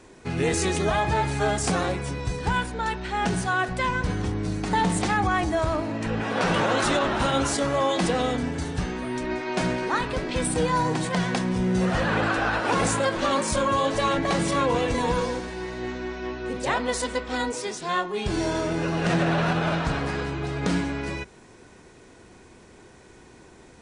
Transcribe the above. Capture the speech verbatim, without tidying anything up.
This is love at first sight. Cause my pants are damp, that's how I know. Cause your pants are all damp, like a pissy old tramp. Yes, the pants are all damp, that's how I know. The dampness of the pants is how we know.